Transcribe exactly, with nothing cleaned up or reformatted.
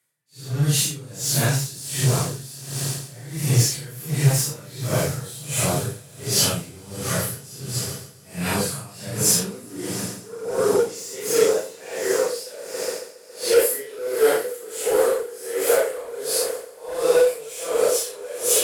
So when she was fast two hours, everything's carefully selected by a personal shopper based on people preferences, and I was contacted with delivery. You safely left the bag upstairs. She had free delivery on your first order with thirty-five dollars. All the electrical show us to